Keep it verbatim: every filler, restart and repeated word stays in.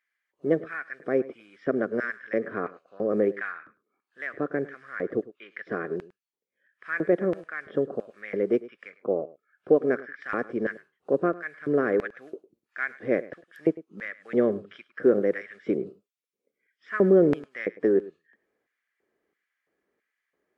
ยังพากันไปที่สำนักงานแถลงข่าวของอเมริกาแล้วพากันทำหายทุกเอกสารผ่านไปทางองค์การสงเคราะห์แม่และเด็กที่แก่กอกพวกนักศึกษาที่นั่นก็พากันทำลายวัตถุการแพทย์ทุกชนิดแบบบ่ยอมคิดเครื่องใดๆทั้งสิ้นชาวเมืองยิ่งแตกตื่น